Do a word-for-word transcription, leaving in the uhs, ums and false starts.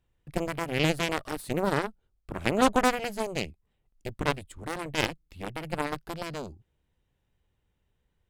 కిందట రిలీజ్ అయిన ఆ సినిమా ప్రైమ్లో కూడా రిలీజ్ అయింది. ఇప్పుడు అది చూడాలంటే థియేటర్కి వెళ్ళక్కర్లేదు.